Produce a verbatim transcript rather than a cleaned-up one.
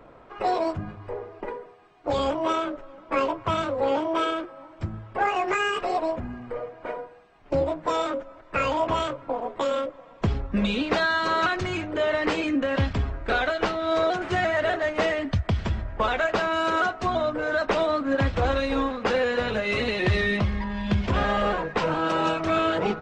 நீனா நீந்தர நீந்தர கடலும் சேரலையே படகா போகிற போகிற கரையும் சேரலையே